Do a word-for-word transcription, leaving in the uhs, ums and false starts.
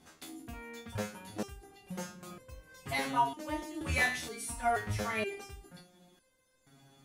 And about when do we actually start training?